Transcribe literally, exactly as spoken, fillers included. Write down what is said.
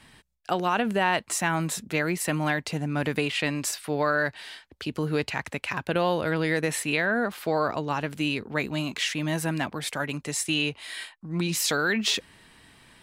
A lot of that sounds very similar to the motivations for people who attacked the Capitol earlier this year, for a lot of the right-wing extremism that we're starting to see resurge.